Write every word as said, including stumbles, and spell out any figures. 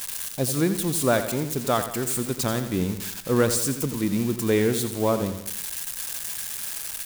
As lymph was lacking, the doctor, for the time being, arrested the bleeding with layers of wadding.